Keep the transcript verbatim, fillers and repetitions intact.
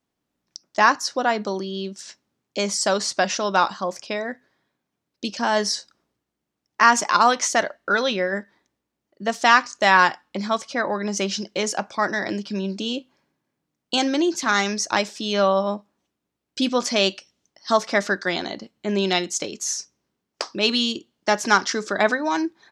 that's what I believe is so special about healthcare, because as Alex said earlier, the fact that a healthcare organization is a partner in the community, and many times I feel people take healthcare for granted in the United States. Maybe that's not true for everyone,